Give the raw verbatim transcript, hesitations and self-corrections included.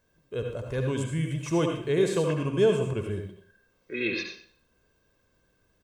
Até dois mil e vinte e oito. Esse é o número mesmo, prefeito? Isso.